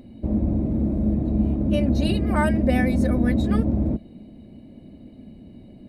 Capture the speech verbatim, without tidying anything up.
In Gene Roddenberry's original